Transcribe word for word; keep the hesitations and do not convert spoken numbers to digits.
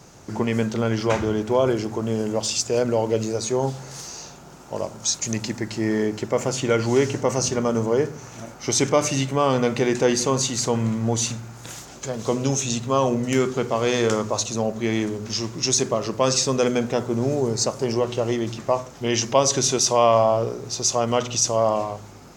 Je connais maintenant les joueurs de l'Étoile et je connais leur système, leur organisation. Voilà. C'est une équipe qui n'est qui est pas facile à jouer, qui n'est pas facile à manœuvrer. Je ne sais pas physiquement dans quel état ils sont, s'ils sont aussi enfin, comme nous physiquement ou mieux préparés euh, parce qu'ils ont repris. Je ne sais pas, je pense qu'ils sont dans le même cas que nous, euh, certains joueurs qui arrivent et qui partent. Mais je pense que ce sera, ce sera un match qui sera